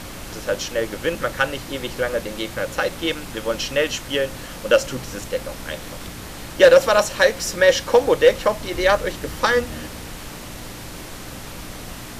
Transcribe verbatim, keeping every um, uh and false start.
das halt schnell gewinnt. Man kann nicht ewig lange den Gegner Zeit geben. Wir wollen schnell spielen und das tut dieses Deck auch einfach. Ja, das war das Hulk Smash Combo Deck. Ich hoffe, die Idee hat euch gefallen.